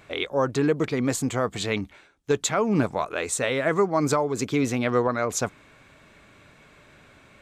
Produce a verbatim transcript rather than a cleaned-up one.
or deliberately misinterpreting the tone of what they say. Everyone's always accusing everyone else of